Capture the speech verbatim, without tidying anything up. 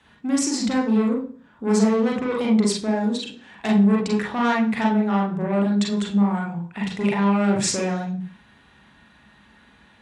Missus W. was a little indisposed and would decline coming on board until tomorrow at the hour of sailing.